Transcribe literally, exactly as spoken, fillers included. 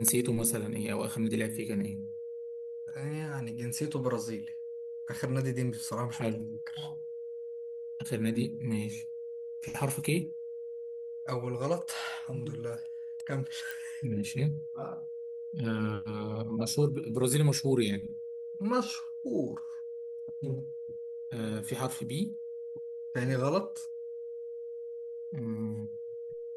جنسيته مثلا ايه او اخر نادي لعب فيه كان ايه؟ يعني جنسيته برازيلي. آخر نادي دي بصراحة مش حلو. متذكر. اخر نادي ماشي. في حرف كي. أول غلط الحمد لله. كمل. ماشي. آه مشهور ب- برازيلي مشهور يعني. مشهور. آه في حرف بي. تاني غلط.